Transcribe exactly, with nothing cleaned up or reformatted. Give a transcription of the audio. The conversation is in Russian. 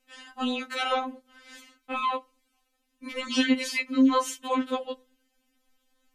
Мне действительно настолько вот